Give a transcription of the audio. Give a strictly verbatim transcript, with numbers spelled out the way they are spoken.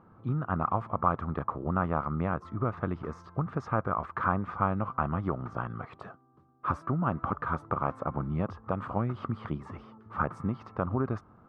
ihn eine Aufarbeitung der Corona-Jahre mehr als überfällig ist und weshalb er auf keinen Fall noch einmal jung sein möchte. Hast du meinen Podcast bereits abonniert? Dann freue ich mich riesig. Falls nicht, dann hole das